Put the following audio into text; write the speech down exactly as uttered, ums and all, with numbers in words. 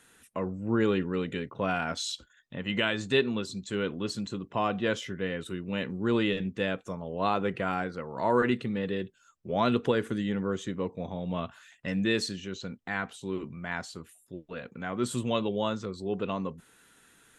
a really, really good class. And if you guys didn't listen to it, listen to the pod yesterday as we went really in depth on a lot of the guys that were already committed, wanted to play for the University of Oklahoma. And this is just an absolute massive flip. Now, this was one of the ones that was a little bit on the